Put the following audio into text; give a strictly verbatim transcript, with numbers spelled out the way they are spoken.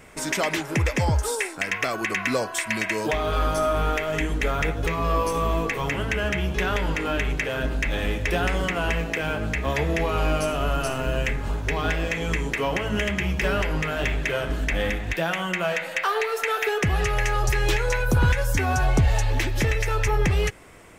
To try moving with the ops, like back with the blocks, nigga. Why you gotta go? Go and let me down like that, lay down like that. Oh why? Why you go and let me down like that, lay down like? I was nothing but loyal to you and find a side. You changed up on me.